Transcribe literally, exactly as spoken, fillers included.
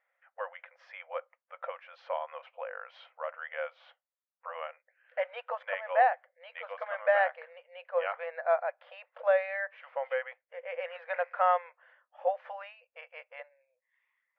where we can see what the coaches saw in those players. Rodriguez, Bruin. And Nico's Nagel. coming back. Nico's, Nico's coming, coming back. back. And Nico's yeah. been a, a key player. Shoe phone baby. And he's going to come, hopefully, in